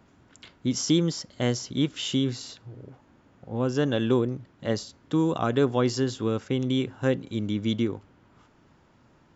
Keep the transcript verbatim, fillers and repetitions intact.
IT seems as if she's wasn't alone as two other voices were faintly heard in the video